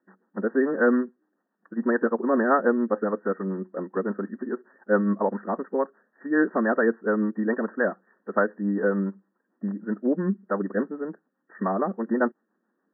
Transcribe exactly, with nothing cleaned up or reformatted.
Und deswegen ähm, sieht man jetzt ja auch immer mehr, ähm, was ja was ja schon beim Grappling völlig üblich ist, ähm, aber auch im Straßensport, viel vermehrter jetzt ähm, die Lenker mit Flair. Das heißt, die, ähm, die sind oben, da wo die Bremsen sind, schmaler und gehen dann